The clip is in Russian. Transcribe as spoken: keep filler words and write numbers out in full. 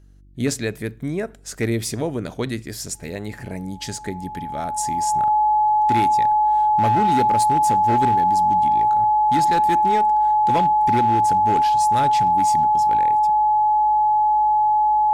Если ответ нет, скорее всего вы находитесь в состоянии хронической депривации сна. Третье. Могу ли я проснуться вовремя без будильника? Если ответ нет, то вам требуется больше сна, чем вы себе позволяете.